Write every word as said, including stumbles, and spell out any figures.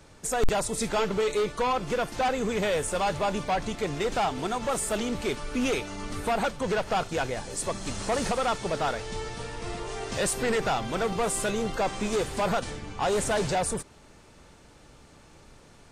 जासूसी कांड में एक और गिरफ्तारी हुई है। समाजवादी पार्टी के नेता मुनव्वर सलीम के पीए फरहत को गिरफ्तार किया गया है। इस वक्त की बड़ी खबर आपको बता रहे हैं। एसपी नेता मुनव्वर सलीम का पीए फरहत आईएसआई जासूस